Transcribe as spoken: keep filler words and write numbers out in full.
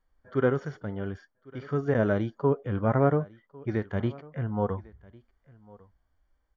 Capturados españoles, hijos de Alarico el Bárbaro y de Tarik el Moro.